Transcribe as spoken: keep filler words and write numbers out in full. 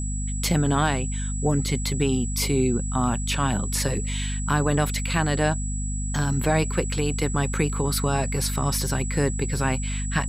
Tim and I wanted to be to our child. So I went off to Canada um, very quickly, did my pre-course work as fast as I could because I had